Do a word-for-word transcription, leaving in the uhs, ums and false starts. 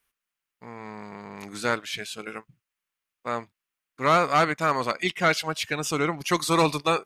Hmm, güzel bir şey soruyorum. Tamam. Bra abi tamam o zaman. İlk karşıma çıkanı soruyorum. Bu çok zor olduğundan